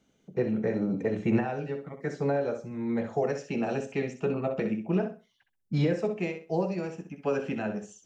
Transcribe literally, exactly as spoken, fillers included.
El, el, el final, yo creo que es una de las mejores finales que he visto en una película. Y eso que odio ese tipo de finales.